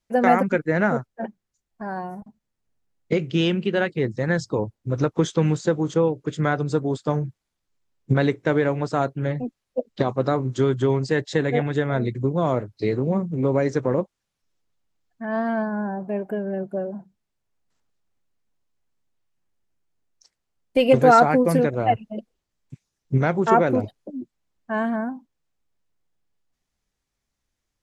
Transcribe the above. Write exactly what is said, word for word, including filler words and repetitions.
तो मैं काम करते हैं ना, तो हाँ। एक गेम की तरह खेलते हैं ना इसको। मतलब कुछ तुम मुझसे पूछो, कुछ मैं तुमसे पूछता हूँ। मैं लिखता भी रहूंगा साथ में। क्या पता जो जो उनसे अच्छे लगे मुझे, मैं लिख दूंगा और दे दूंगा, लो भाई से पढ़ो। हाँ बिल्कुल बिल्कुल। ठीक है, तो तो फिर आप स्टार्ट पूछ कौन रहे कर हो रहा है? पहले। मैं पूछू आप पहला? पूछो। हाँ हाँ।